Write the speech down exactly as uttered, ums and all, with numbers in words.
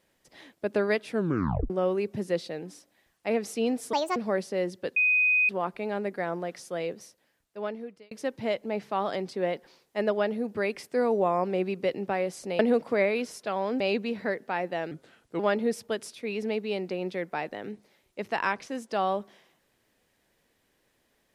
but the rich remain in lowly positions. I have seen slaves on horses, but walking on the ground like slaves. The one who digs a pit may fall into it, and the one who breaks through a wall may be bitten by a snake. The one who quarries stones may be hurt by them. The one who splits trees may be endangered by them. If the axe is dull